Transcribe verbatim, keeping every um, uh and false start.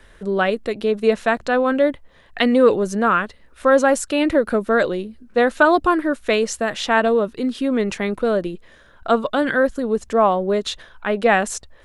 The light that gave the effect, I wondered, and knew it was not, for as I scanned her covertly, there fell upon her face that shadow of inhuman tranquility, of unearthly withdrawal which, I guessed,